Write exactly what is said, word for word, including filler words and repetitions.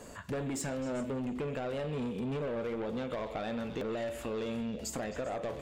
dan bisa ngetunjukin kalian nih, ini loh rewardnya kalau kalian nanti leveling striker atau